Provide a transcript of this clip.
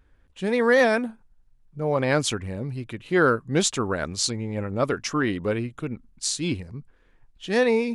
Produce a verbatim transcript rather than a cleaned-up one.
"Jenny Wren." No one answered him. He could hear Mister Wren singing in another tree, but he couldn't see him. "Jenny,